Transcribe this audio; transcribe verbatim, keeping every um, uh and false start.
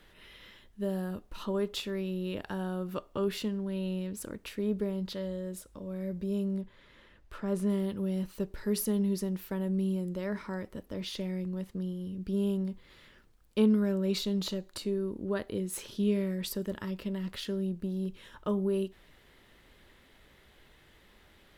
the poetry of ocean waves or tree branches, or being present with the person who's in front of me and their heart that they're sharing with me, being in relationship to what is here so that I can actually be awake.